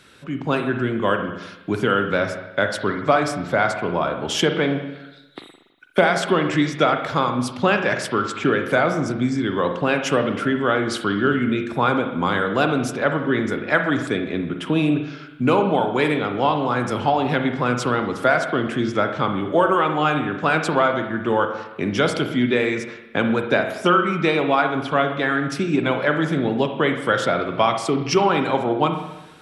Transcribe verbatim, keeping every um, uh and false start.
Help you plant your dream garden with their invest, expert advice and fast, reliable shipping. fast growing trees dot com's plant experts curate thousands of easy-to-grow plant, shrub, and tree varieties for your unique climate. Meyer lemons to evergreens and everything in between. No more waiting on long lines and hauling heavy plants around with fast growing trees dot com. You order online and your plants arrive at your door in just a few days. And with that thirty day Alive and Thrive guarantee, you know everything will look great fresh out of the box. So join over one